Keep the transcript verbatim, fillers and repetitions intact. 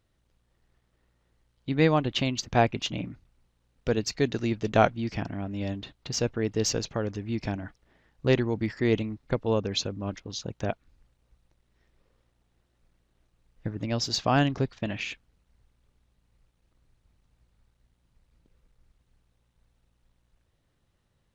You may want to change the package name, but it's good to leave the .viewCounter on the end to separate this as part of the viewCounter. Later we'll be creating a couple other submodules like that. Everything else is fine and click Finish.